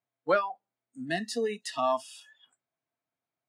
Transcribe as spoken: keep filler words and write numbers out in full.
Well, mentally tough.